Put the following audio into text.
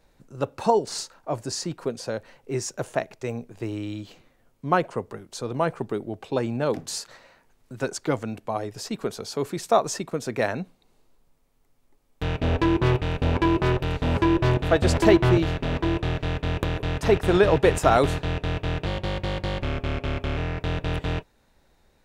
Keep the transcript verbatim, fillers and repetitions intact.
the pulse of the sequencer is affecting the microbrute. So the microbrute will play notes that's governed by the sequencer. So if we start the sequence again, if I just take the, take the little bits out,